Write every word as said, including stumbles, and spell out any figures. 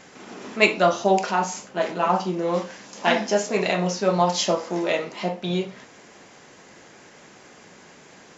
make the whole cast like laugh, you know, like just make the atmosphere more cheerful and happy.